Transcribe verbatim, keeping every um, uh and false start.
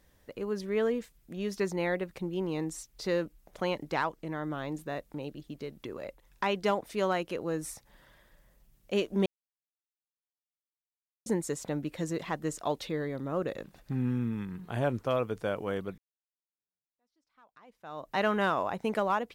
It was really used as narrative convenience to plant doubt in our minds that maybe he did do it. I don't feel like it was it made the prison system because it had this ulterior motive. Hmm. I hadn't thought of it that way, but that's just how I felt. I don't know. I think a lot of people